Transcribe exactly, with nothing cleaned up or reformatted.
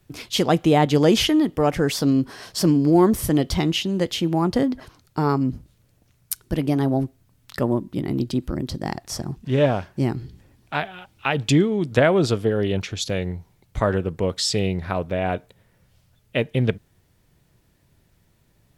She liked the adulation. It brought her some some warmth and attention that she wanted. Um, but again, I won't go you know, any deeper into that. So yeah, yeah, I I do. That was a very interesting part of the book, seeing how that in the